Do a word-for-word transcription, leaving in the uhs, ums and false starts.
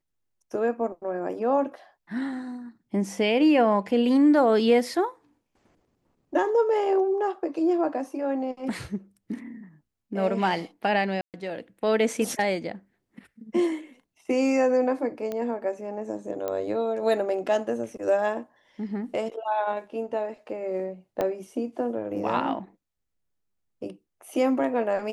Estuve por Nueva York ¡Ah! ¿En serio? Qué lindo. ¿Y eso? dándome unas pequeñas vacaciones. eh, Normal, para Nueva York. Pobrecita ella. sí, dando unas pequeñas vacaciones hacia Nueva York. Bueno, me encanta esa ciudad. Es la quinta vez que la visito en realidad. Wow. Y siempre con la